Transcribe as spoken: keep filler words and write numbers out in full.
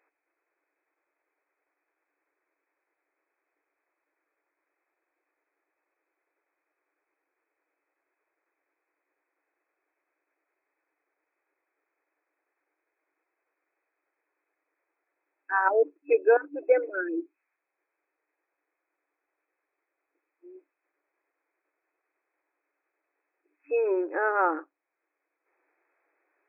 Chegando demais. Sim, aham.